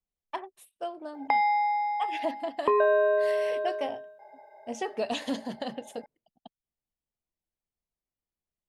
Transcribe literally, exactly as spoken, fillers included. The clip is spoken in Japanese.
あ、そうなんだ。なんか、あ、ショック。そっか。